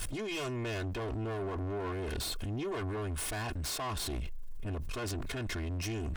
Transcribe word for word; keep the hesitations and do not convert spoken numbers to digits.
You young men don't know what war is, and you are growing fat and saucy in a pleasant country in June.